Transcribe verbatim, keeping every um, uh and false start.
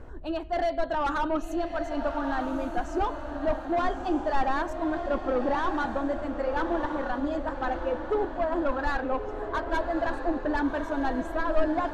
En este reto trabajamos cien por ciento con la alimentación, lo cual entrarás con nuestro programa donde te entregamos las herramientas para que tú puedas lograrlo. Acá tendrás un plan personalizado, la